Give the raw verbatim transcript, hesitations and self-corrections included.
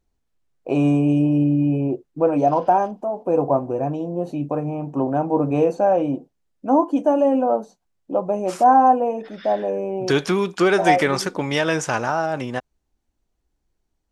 Eh, bueno, ya no tanto, pero cuando era niño, sí, por ejemplo, una hamburguesa y no, quítale los, los vegetales, quítale Entonces tú, tú eres del que no se carne. comía la ensalada ni nada.